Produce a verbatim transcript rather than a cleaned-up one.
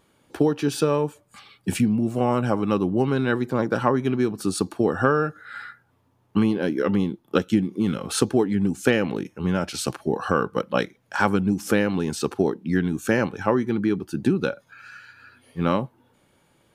support yourself. If you move on, have another woman and everything like that, how are you going to be able to support her? I mean, I, I mean, like, you, you know, support your new family. I mean, not just support her, but like have a new family and support your new family. How are you going to be able to do that? You know?